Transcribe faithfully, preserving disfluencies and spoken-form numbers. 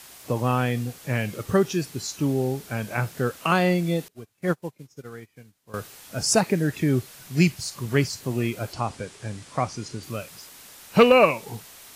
the line and approaches the stool, and after eyeing it with careful consideration for a second or two, leaps gracefully atop it and crosses his legs. "Hello!"